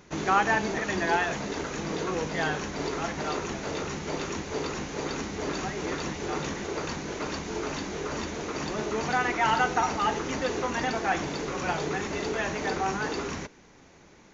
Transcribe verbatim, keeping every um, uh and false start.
Guard अभी तक नहीं लगाया, वो हो गया कार खराब। वो चोपड़ा ने क्या आदत आदत की तो इसको मैंने बताई, चोपड़ा मैंने इसको ऐसे करवाना है।